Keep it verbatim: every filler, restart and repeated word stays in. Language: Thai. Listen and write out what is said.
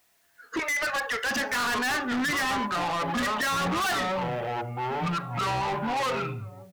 พรุ่งนี้มันวันหยุดราชการนะรู้หรือยังหยุดยาวด้วยหยุดยาวด้วย